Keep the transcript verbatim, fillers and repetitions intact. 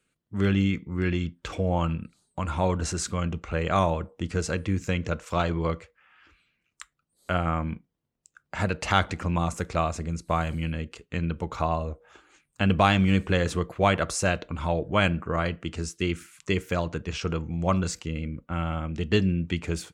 really, really torn on how this is going to play out, because I do think that Freiburg um, had a tactical masterclass against Bayern Munich in the Pokal. And the Bayern Munich players were quite upset on how it went, right? Because they they felt that they should have won this game. Um, they didn't, because